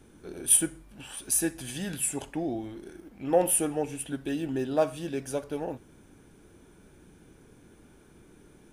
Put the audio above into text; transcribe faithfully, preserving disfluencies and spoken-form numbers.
Euh, ce- cette ville surtout, euh, non seulement juste le pays, mais la ville exactement,